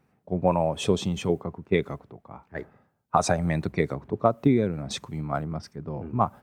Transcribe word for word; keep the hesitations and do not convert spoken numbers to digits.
ここの昇進昇格計画とか、はい、アサインメント計画とかっていうような仕組みもありますけど、うん、まあ